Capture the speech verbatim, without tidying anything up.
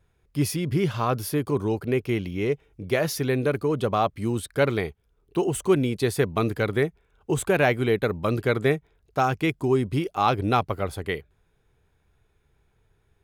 کسی بھی حادثے کو روکنے کے لیے گیس سلنڈر کو جب آپ یوز کر لیں تو اس کو نیچے سے بند کر دیں، اس کا ریگولیٹر بند کر دیں تاکہ کوئی بھی آگ نہ پکڑ سکے.